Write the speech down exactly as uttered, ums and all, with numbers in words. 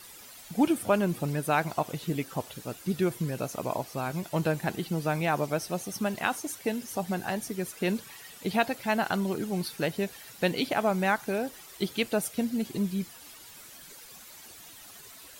Gute Freundinnen von mir sagen auch, ich helikoptere. Die dürfen mir das aber auch sagen. Und dann kann ich nur sagen, ja, aber weißt du was, das ist mein erstes Kind, das ist auch mein einziges Kind. Ich hatte keine andere Übungsfläche. Wenn ich aber merke, ich gebe das Kind nicht in die